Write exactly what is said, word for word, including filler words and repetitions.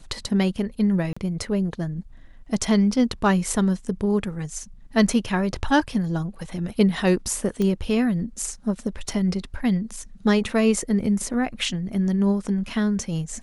to make an inroad into England, attended by some of the borderers, and he carried Perkin along with him in hopes that the appearance of the pretended prince might raise an insurrection in the northern counties.